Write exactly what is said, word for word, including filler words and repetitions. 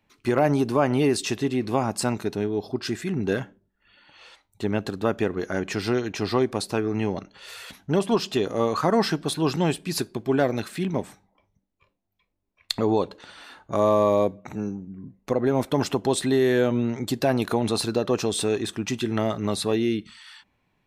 Пираньи два, Нерез четыре и два. Оценка, это его худший фильм, да? Терминатор два первый, а чужой, чужой поставил не он. Ну, слушайте, хороший послужной список популярных фильмов. Вот. Проблема в том, что после «Титаника» он сосредоточился исключительно на своей